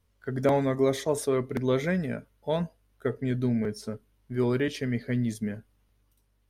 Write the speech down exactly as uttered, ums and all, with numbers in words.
Когда он оглашал свое предложение, он, как мне думается, вел речь о механизме.